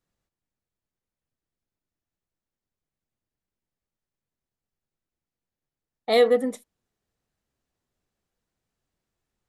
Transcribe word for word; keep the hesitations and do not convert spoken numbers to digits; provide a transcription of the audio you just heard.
ايوه بجد انت.